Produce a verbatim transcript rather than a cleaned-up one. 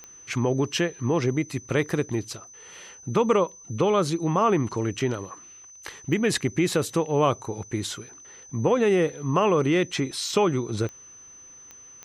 moguće može biti prekretnica. Dobro dolazi u malim količinama. Biblijski pisac to ovako opisuje. Bolje je malo riječi solju za